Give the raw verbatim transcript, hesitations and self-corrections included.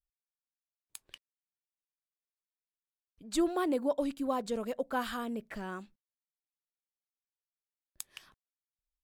Juma nĩguo ũhiki wa Njoroge ũkahanĩka.